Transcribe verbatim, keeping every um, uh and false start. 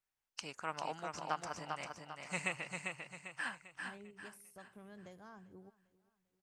오케이, 그러면 오케이, 업무 그러면 분담 다 업무 분담 됐네. 다 됐네. 알겠어. 그러면 내가 요거